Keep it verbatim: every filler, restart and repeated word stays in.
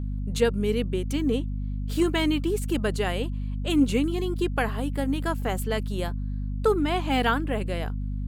जब मेरे बेटे ने ह्यूमैनिटीज़ के बजाय इंजीनियरिंग की पढ़ाई करने का फैसला किया तो मैं हैरान रह गया।